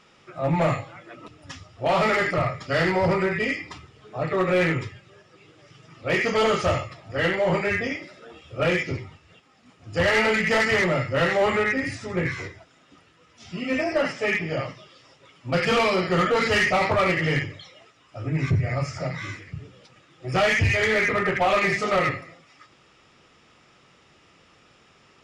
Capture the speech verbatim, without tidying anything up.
అమ్మ Vahanamitra Jaganmohan Reddy, auto driver, Rythu Bharosa Jaganmohan Reddy రైతు, జగన్ విద్యార్థి ఉన్నారు జగన్మోహన్ రెడ్డి స్టూడెంట్. ఈ విధంగా స్ట్రైట్ గా మధ్యలో రెండో చేయి తాపడానికి లేదు. అవినీతికి ఆస్కారం లేదు. నిజాయితీ కలిగినటువంటి పాలన ఇస్తున్నాడు.